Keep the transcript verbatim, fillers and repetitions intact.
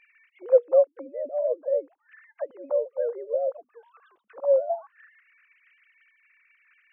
You have not been in all day, as you know very well.